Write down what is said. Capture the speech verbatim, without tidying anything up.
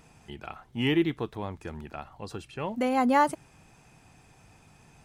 이혜리 리포터와 함께합니다. 어서 오십시오. 네, 안녕하세요.